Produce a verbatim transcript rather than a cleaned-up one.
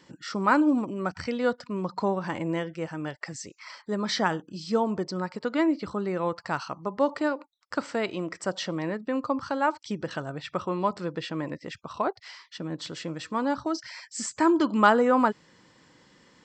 שומן הוא מתחיל להיות מקור האנרגיה המרכזי. למשל, יום בתזונה קטוגנית יכול להיראות ככה. בבוקר קפה עם קצת שמנת במקום חלב, כי בחלב יש פחמימות ובשמנת יש פחות, שמנת שלושים ושמונה אחוז. זה סתם דוגמה ליום על...